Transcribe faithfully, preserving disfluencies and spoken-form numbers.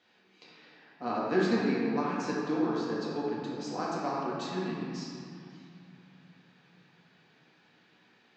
Uh, there's going to be lots of doors that's open to us, lots of opportunities.